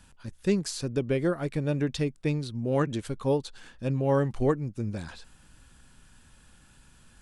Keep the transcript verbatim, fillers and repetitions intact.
"I think," said the beggar, "I can undertake things more difficult and more important than that."